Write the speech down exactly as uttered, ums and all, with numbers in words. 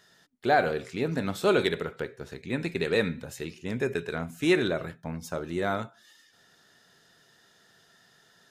Claro, el cliente no solo quiere prospectos, el cliente quiere ventas, el cliente te transfiere la responsabilidad